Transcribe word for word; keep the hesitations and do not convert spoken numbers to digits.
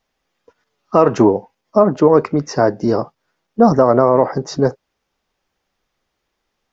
Ṛju, ṛju ad kem-id-sɛeddiɣ neɣ daɣen ad ṛuḥent snat.